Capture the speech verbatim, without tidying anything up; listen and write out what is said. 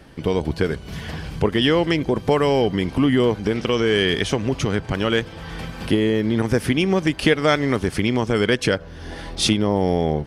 todos ustedes. Porque yo me incorporo, me incluyo dentro de esos muchos españoles que ni nos definimos de izquierda ni nos definimos de derecha, sino